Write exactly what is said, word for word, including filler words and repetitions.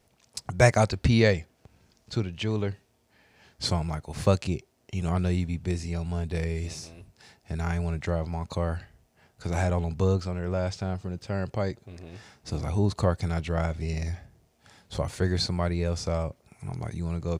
back out to P A to the jeweler. So I'm like, well, fuck it. You know, I know you be busy on Mondays, mm-hmm. and I ain't want to drive my car because I had all them bugs on there last time from the turnpike. Mm-hmm. So I was like, whose car can I drive in? So I figured somebody else out. And I'm like, you want to go